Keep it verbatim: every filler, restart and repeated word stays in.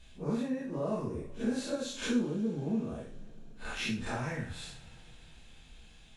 Wasn't it lovely? Just us two in the moonlight, touching tires.